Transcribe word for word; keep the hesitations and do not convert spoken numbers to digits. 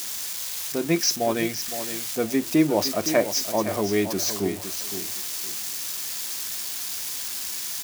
The next morning, the victim was attacked on her way to school.